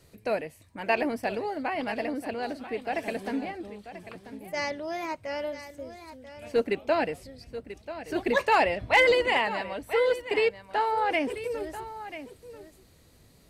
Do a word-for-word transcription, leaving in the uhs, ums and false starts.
suscriptores. Mandarles un saludo, vaya, mandarles un saludo a los suscriptores que lo están viendo. Saludos a todos los suscriptores. Suscriptores. Suscriptores. Buena la idea, mi amor. Suscriptores.